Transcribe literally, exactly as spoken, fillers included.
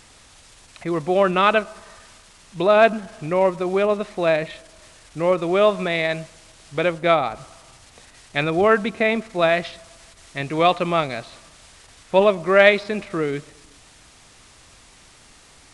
who were born not of blood, nor of the will of the flesh, nor of the will of man, but of God. And the Word became flesh and dwelt among us, full of grace and truth.